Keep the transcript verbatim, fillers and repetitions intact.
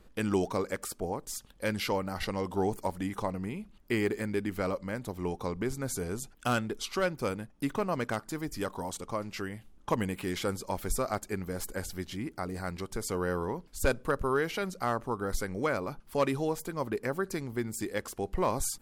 in local exports, ensure national growth of the economy, aid in the development of local businesses, and strengthen economic activity across the country. Communications Officer at Invest S V G, Alejandro Tesorero, said preparations are progressing well for the hosting of the Everything Vinci Expo Plus